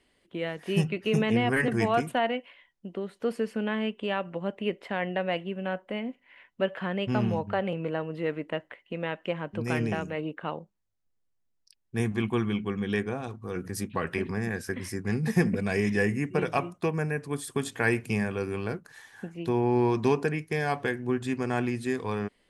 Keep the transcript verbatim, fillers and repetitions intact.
किया जी, क्योंकि मैंने अपने इन्वेंट हुई बहुत थी। सारे दोस्तों से सुना है कि आप बहुत ही अच्छा अंडा मैगी बनाते हैं। पर खाने का मौका हम्म। नहीं मिला मुझे अभी तक कि मैं आपके हाथों का नहीं अंडा नहीं मैगी खाऊं। नहीं, बिल्कुल बिल्कुल मिलेगा। और किसी पार्टी में ऐसे किसी दिन बनाई जाएगी। पर जी जी। अब तो मैंने तो कुछ कुछ ट्राई किए हैं अलग अलग। जी। तो दो तरीके हैं, आप एग बुर्जी बना लीजिए और